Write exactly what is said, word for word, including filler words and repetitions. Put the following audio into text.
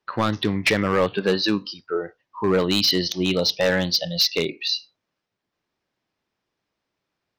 Quantum Gemma wrote to the zookeeper, who releases Leela's parents and escapes.